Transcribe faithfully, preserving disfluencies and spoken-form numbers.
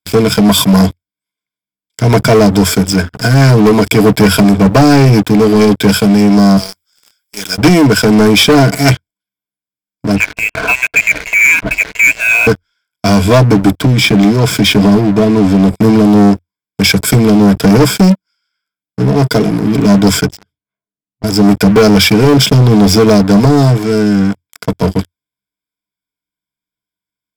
עושה לכם מחמאה. כמה קל להדוף את זה. אה, הוא לא מכיר אותי איך אני בבית, הוא לא רואה אותי איך אני עם הילדים, איך אני עם האישה, אה. אהבה בביטוי של יופי שראו בנו ונותנים לנו, משקפים לנו את היופי, ולא רק עלינו להדוף את זה. אז זה מתאבע על השירים שלנו, נוזל לאדמה וכפרות.